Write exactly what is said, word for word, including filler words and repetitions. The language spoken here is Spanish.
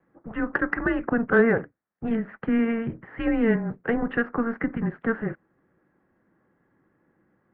Yo creo que me di cuenta de algo. Y es que si bien hay muchas cosas que tienes que hacer,